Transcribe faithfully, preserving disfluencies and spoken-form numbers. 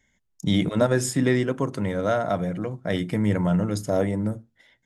Y una vez sí le di la oportunidad a, a verlo, ahí que mi hermano lo estaba viendo.